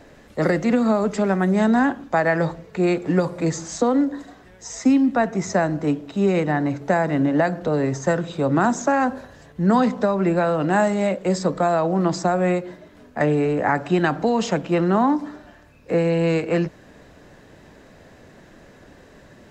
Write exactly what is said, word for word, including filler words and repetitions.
El retiro es a ocho de la mañana para los que, los que son simpatizantes y quieran estar en el acto de Sergio Massa. No está obligado a nadie, eso cada uno sabe eh, a quién apoya, a quién no. Eh, el